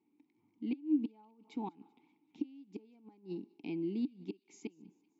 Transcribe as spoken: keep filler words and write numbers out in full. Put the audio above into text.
Lim Biow Chuan, K Jayamani and Lee Gek Seng.